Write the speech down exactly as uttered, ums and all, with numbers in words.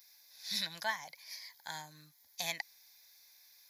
I'm glad. Um, and